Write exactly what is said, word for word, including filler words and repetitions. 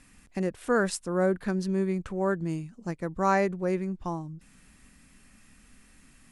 and at first the road comes moving toward me like a bride waving palms.